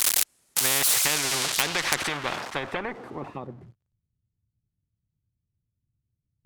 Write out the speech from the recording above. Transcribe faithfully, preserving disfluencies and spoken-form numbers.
ماشي حلو، عندك حاجتين بقى، تايتانيك والحرب.